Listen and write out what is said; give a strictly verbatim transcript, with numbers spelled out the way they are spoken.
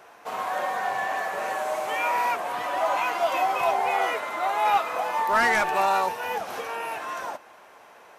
Bring it, Bo.